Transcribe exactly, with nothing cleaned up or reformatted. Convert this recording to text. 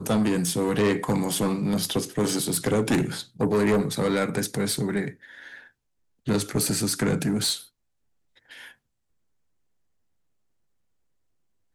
también sobre cómo son nuestros procesos creativos, o podríamos hablar después sobre los procesos creativos.